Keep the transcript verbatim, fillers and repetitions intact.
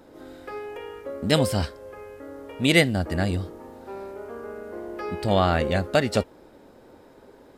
でもさ、未練なんてないよ。とは、やっぱりちょっと、